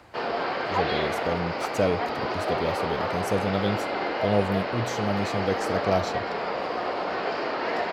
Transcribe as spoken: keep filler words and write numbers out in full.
żeby spełnić cel, który postawiła sobie na ten sezon, a więc ponownie utrzymanie się w Ekstraklasie.